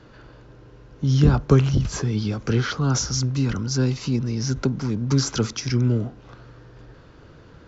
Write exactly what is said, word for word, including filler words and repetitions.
я полиция я пришла со сбером за афиной и за тобой быстро в тюрьму